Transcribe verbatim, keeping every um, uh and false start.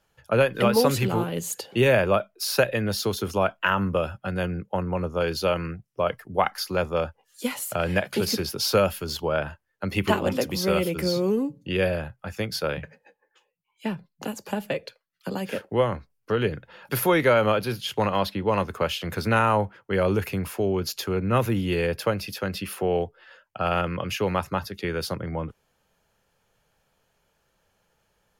I don't like some people. Yeah, like set in a sort of like amber, and then on one of those um like wax leather yes uh, necklaces could, that surfers wear, and people that want to be really surfers. Cool. Yeah, I think so. Yeah, that's perfect. I like it. Wow, brilliant. Before you go, Emma, I just want to ask you one other question, because now we are looking forwards to another year, twenty twenty-four. Um, I'm sure mathematically there's something wonderful.